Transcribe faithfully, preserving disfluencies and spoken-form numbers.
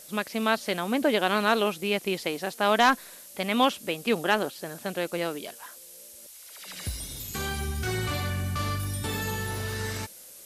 Las máximas en aumento llegarán a los dieciséis. Hasta ahora tenemos veintiún grados en el centro de Collado Villalba.